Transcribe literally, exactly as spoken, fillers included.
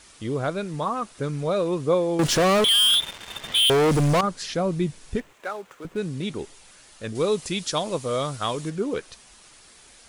You haven't marked them well, though, Charlie. So the marks shall be picked out with a needle, and we'll teach Oliver how to do it.